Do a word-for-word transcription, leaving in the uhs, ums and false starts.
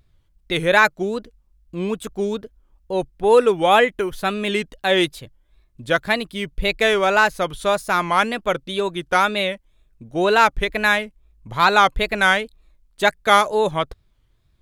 तेहरा कूद, ऊँच कूद ओ पोल वॉल्ट सम्मिलित अछि, जखन कि फेकयवला सबसँ सामान्य प्रतियोगितामे गोला फेकनाइ, भाला फेकनाइ, चक्का ओ हथौड़ा।